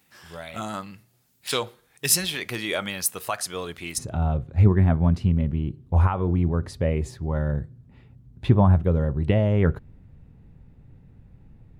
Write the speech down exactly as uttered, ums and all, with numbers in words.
Right. Um, so it's interesting because you, I mean, it's the flexibility piece of, hey, we're going to have one team, maybe we'll have a WeWork space where people don't have to go there every day, or